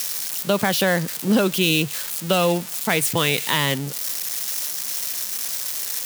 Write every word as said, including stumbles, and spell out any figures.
low pressure, low key, low price point, and